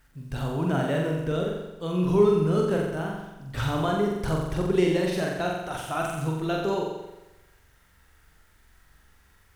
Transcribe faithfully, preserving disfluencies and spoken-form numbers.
धावून आल्यानंतर अंघोळ न करता घामाने थबथबलेल्या शर्टात तसाच झोपला तो.